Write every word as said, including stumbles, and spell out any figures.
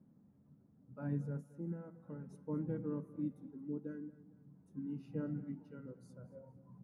Byzacena corresponded roughly to the modern Tunisian region of Sahel.